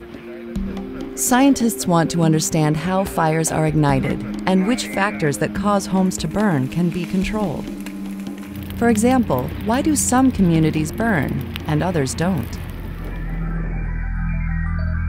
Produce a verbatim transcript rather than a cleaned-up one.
Scientists want to understand how fires are ignited and which factors that cause homes to burn can be controlled. For example, why do some communities burn and others don't?